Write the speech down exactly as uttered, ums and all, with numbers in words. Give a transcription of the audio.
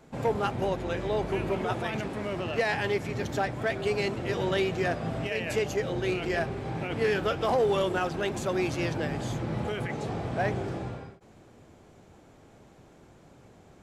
From that portal, it'll all come from that page. Find them from over there. Yeah, and if you just type Fret King in, it'll lead you. Yeah, Vintage, yeah. it'll lead okay. you. Okay. You know, the, the whole world now is linked so easy, isn't it? It's perfect. Okay?